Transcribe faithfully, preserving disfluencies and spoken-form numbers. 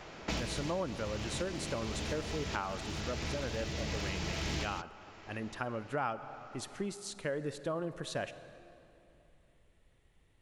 In the Samoan village, a certain stone was carefully housed as a representative of the rain-making god, and in time of drought, his priests carried the stone in procession